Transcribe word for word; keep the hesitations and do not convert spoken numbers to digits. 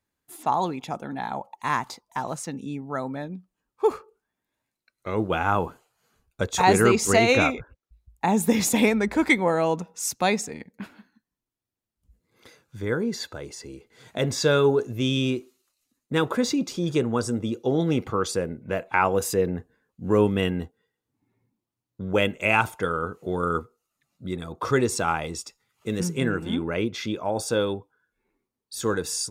follow each other now at Allison E. Roman. Whew. Oh, wow. A Twitter as they breakup. Say, as they say in the cooking world, spicy. Very spicy. And so the now Chrissy Teigen wasn't the only person that Allison Roman went after or, you know, criticized in this mm-hmm. interview, right? She also sort of